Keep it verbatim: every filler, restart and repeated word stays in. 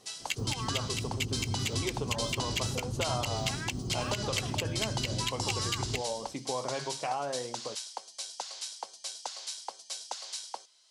da questo punto di vista. Io sono, sono abbastanza eh, tanto la cittadinanza è qualcosa che si può, si può revocare in questo